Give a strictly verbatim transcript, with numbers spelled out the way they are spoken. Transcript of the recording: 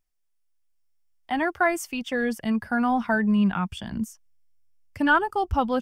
Enterprise features and kernel hardening options. Canonical published